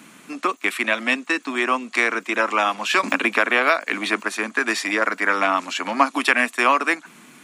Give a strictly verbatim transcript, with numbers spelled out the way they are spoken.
que finalmente tuvieron que retirar la moción. Enrique Arriaga, el vicepresidente, decidía retirar la moción. Vamos a escuchar en este orden